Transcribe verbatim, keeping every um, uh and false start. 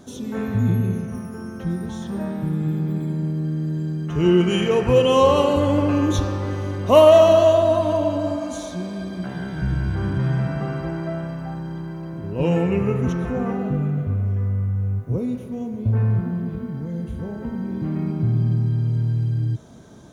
To the open arms of the sea, lonely rivers cry, wait for me, wait for me.